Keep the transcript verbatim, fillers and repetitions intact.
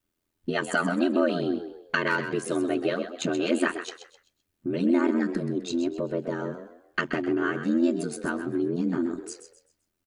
Ja sa ho nebojím a rád by som vedel, čo je zač. Mlynár na to nič nepovedal a tak mládenec zostal v mlyne na noc.